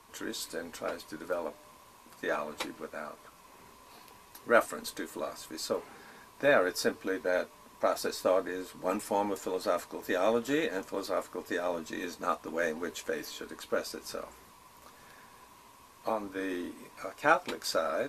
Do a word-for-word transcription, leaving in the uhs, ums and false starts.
Tristan tries to develop theology without reference to philosophy. So there it's simply that process thought is one form of philosophical theology, and philosophical theology is not the way in which faith should express itself. On the uh, Catholic side,